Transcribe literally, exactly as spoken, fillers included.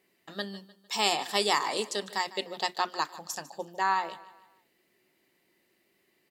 มันแผ่ขยายจนกลายเป็นวาทกรรมหลักของสังคมได้